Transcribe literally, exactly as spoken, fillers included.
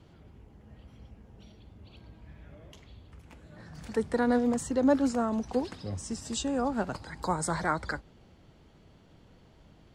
A teď teda nevím, jestli jdeme do zámku. No. Myslíš si, že jo? Hele, taková zahrádka.